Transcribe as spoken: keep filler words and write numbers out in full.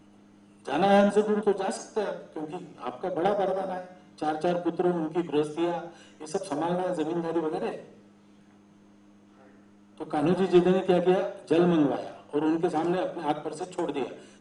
जाना हमसे दूर तो जा सकता है, क्योंकि आपका बड़ा बरदाना है, चार चार पुत्र, उनकी गृहस्थियां, ये सब संभालना, जमींदारी वगैरह। तो कान्होजी जी ने क्या किया, जल मंगवाया और उनके सामने अपने हाथ पर से छोड़ दिया।